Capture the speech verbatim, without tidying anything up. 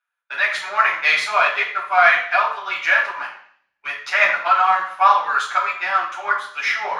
The next morning, they saw a dignified elderly gentleman with ten unarmed followers coming down towards the shore.